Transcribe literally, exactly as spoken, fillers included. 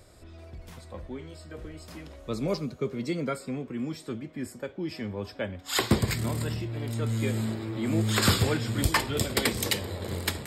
Спокойнее себя повести. Возможно, такое поведение даст ему преимущество в битве с атакующими волчками. Но с защитными все-таки ему больше преимущество дает агрессия.